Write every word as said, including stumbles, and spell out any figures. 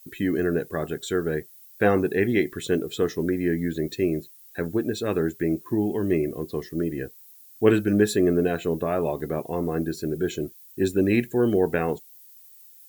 Pew Internet Project survey found that eighty-eight percent of social media using teens have witnessed others being cruel or mean on social media. What has been missing in the national dialogue about online disinhibition is the need for a more balanced